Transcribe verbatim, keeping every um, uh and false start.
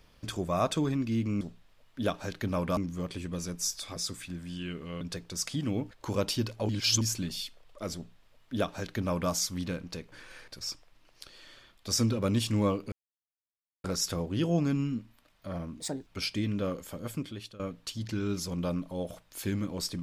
Trovato hingegen, ja, halt genau da wörtlich übersetzt, hast du viel wie äh, entdecktes Kino, kuratiert ausschließlich, also ja, halt genau das wiederentdeckt. Das, das sind aber nicht nur Restaurierungen ähm, bestehender, veröffentlichter Titel, sondern auch Filme aus dem